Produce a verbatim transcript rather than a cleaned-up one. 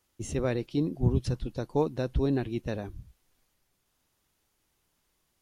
izebarekin gurutzatutako datuen argitara.